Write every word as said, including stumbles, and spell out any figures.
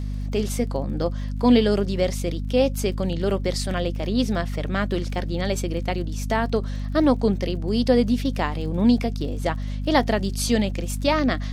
Il secondo, con le loro diverse ricchezze e con il loro personale carisma, ha affermato il cardinale segretario di Stato, hanno contribuito ad edificare un'unica Chiesa e la tradizione cristiana